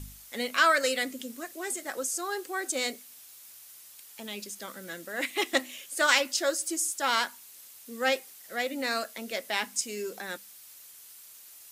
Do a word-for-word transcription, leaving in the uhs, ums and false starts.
And an hour later, I'm thinking, what was it that was so important? And I just don't remember. So I chose to stop, write, write a note, and get back to um,